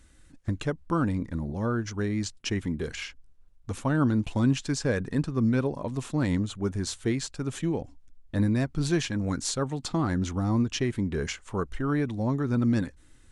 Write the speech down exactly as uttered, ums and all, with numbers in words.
and kept burning in a large raised chafing dish. The fireman plunged his head into the middle of the flames with his face to the fuel, and in that position went several times round the chafing dish for a period longer than a minute.